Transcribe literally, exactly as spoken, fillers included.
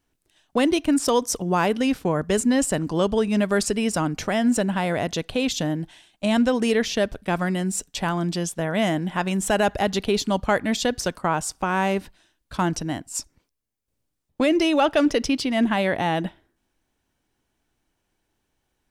Wendy consults widely for business and global universities on trends in higher education and the leadership governance challenges therein, having set up educational partnerships across five continents. Wendy, welcome to Teaching in Higher Ed.